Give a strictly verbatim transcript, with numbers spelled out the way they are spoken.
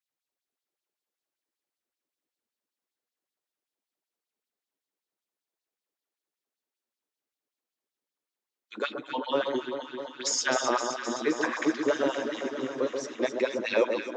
بجد والله. بس اللي أنت حكيته ده بجد هناك جامدة أوي.